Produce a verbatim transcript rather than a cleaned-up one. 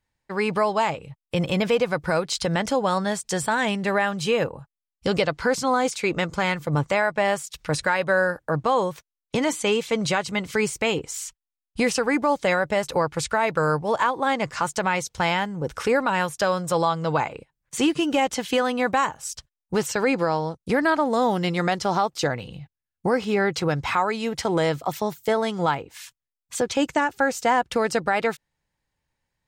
Cerebral Way, an innovative approach to mental wellness designed around you. You'll get a personalized treatment plan from a therapist, prescriber, or both in a safe and judgment-free space. Your Cerebral therapist or prescriber will outline a customized plan with clear milestones along the way, so you can get to feeling your best. With Cerebral, you're not alone in your mental health journey. We're here to empower you to live a fulfilling life. So take that first step towards a brighter